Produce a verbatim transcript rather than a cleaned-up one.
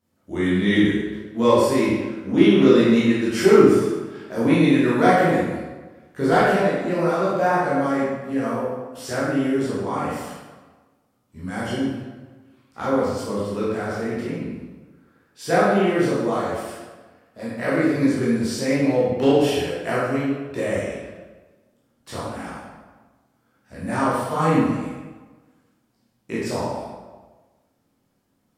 We need it. Well, see, we really needed the truth, and we needed a reckoning. Because I can't, you know, when I look back at my, you know, seventy years of life, you imagine? I wasn't supposed to live past eighteen. seventy years of life, and everything has been the same old bullshit every day till now. And now, finally, it's all.